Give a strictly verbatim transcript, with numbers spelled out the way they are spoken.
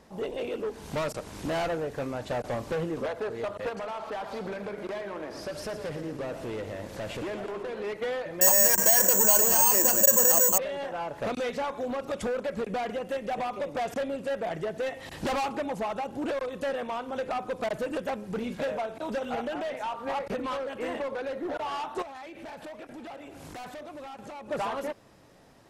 देंगे ये लोग। मैं अर्ज़ करना चाहता हूँ, पहली बात वैसे सबसे बड़ा सियासी ब्लंडर किया है इन्होंने। सबसे पहली बात तो ये है काशिफ, ये लोटे लेके पैर पे गुलाली हमेशा हुकूमत को छोड़ के फिर बैठ जाते हैं। जब आपको पैसे मिलते बैठ जाते हैं, जब आपके मुफादात पूरे हो जाते हैं, रहमान मलिक आपको पैसे देता ब्रीफ के बाद उधर लंदन में आपने फिर मान जाते हैं। आप तो है ही पैसों के पुजारी, पैसों के बगैर से आपको